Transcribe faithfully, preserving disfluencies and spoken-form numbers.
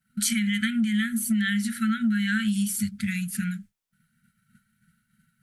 Çevreden gelen sinerji falan bayağı iyi hissettiriyor insana.